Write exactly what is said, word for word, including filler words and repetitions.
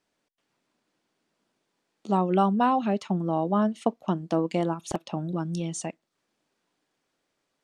流浪貓喺銅鑼灣福群道嘅垃圾桶搵野食